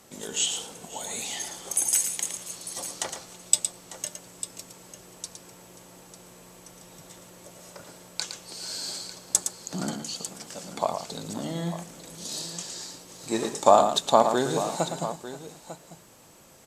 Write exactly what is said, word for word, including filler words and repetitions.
Fingers away. Alright, so got it popped in there. Get it popped, pop rivet.